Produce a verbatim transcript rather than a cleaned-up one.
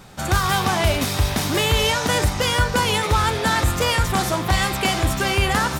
Fly away. Me and this been playing one night stands for some fans getting straight up